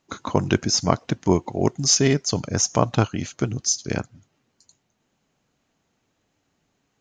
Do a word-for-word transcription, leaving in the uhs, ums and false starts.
konnte bis Magdeburg-Rothensee zum S-Bahn-Tarif benutzt werden.